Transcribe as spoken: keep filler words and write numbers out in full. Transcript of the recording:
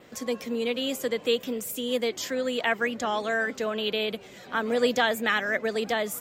to the community so that they can see that truly every dollar donated um, really does matter. It really does